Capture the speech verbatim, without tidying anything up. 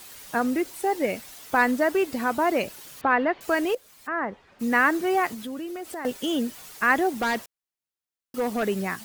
अमृतसर रे पंजाबी ढाबा रे पालक पनीर और नान रेया जुड़ी मेसाल इन आरो बाड़ गोहड़िया।